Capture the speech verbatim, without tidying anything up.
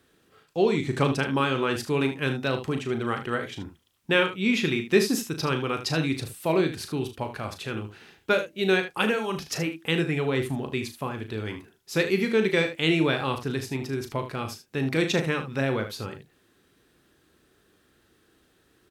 Or you could contact My Online Schooling and they'll point you in the right direction. Now, usually this is the time when I tell you to follow the Schools Podcast channel, but, you know, I don't want to take anything away from what these five are doing. So if you're going to go anywhere after listening to this podcast, then go check out their website.